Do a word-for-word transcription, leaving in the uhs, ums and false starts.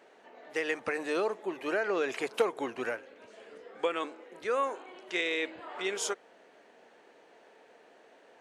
del emprendedor cultural o del gestor cultural? Bueno, yo que pienso